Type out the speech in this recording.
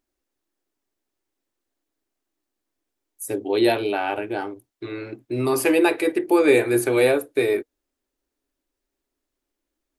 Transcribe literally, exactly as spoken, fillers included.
Cebolla larga. Mm, no sé bien a qué tipo de, de cebollas te...